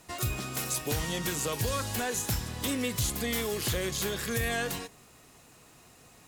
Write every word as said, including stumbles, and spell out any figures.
Вспомни беззаботность и мечты ушедших лет.